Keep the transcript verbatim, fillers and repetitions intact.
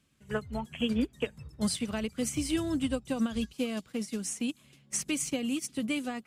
Développement clinique. On suivra les précisions du docteur Marie-Pierre Préziossi, spécialiste des vagues